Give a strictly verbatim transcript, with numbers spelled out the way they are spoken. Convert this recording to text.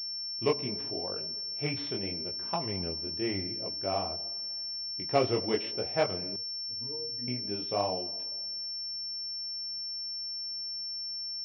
looking for and hastening the coming of the day of God, because of which the heavens will be dissolved